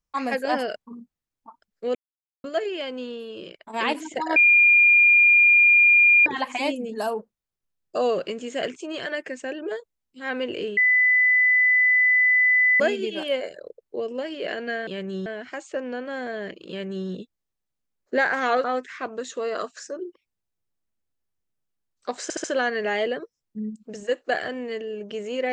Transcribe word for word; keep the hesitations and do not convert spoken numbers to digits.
أعمل حاجة والله يعني أنا عايزة انتي أفهم على حياتي في سألتيني الأول. اه انتي سألتيني انا كسلمى هعمل ايه. قوليلي بقى. والله والله انا يعني حاسة ان انا يعني لا هقعد حبة شوية افصل افصل عن العالم، مم. بالذات بقى ان الجزيرة